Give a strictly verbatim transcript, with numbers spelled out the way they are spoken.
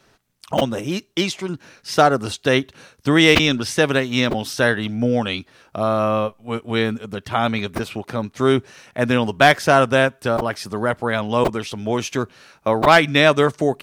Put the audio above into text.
on the eastern side of the state, three a.m. to seven a.m. on Saturday morning, uh, when the timing of this will come through. And then on the backside of that, uh, like I said, the wraparound low, there's some moisture. Uh, right now, they're forecasting